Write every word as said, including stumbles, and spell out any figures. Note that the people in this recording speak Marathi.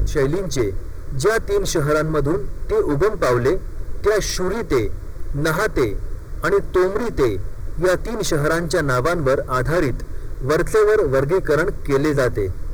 शैलींचे ज्या तीन शहरांमधून ते उगम पावले त्या शुरीते, नहाते आणि तोमरीते या तीन शहरांच्या नावांवर आधारित वरचेवर वर्गीकरण केले जाते.